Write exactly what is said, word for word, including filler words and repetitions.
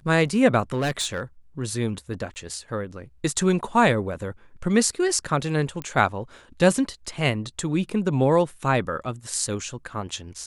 "My idea about the lecture," resumed the Duchess hurriedly, "is to inquire whether promiscuous continental travel doesn't tend to weaken the moral fibre of the social conscience.